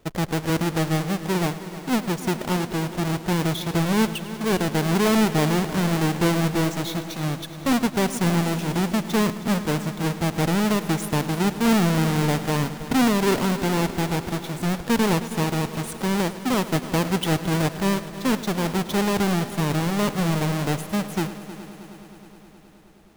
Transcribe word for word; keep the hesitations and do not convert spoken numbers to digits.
Kategorii de vehicule, inclusiv auto utilitare și remorci, vor reveni la nivelul anului două mii douăzeci și cinci. Pentru persoanele juridice, impozitul pe teren va fi stabilit la minimul legal. Primarul Antonov a precizat că relaxarea fiscală va afecta bugetul local, ceea ce va duce la renunțarea la unele investiții.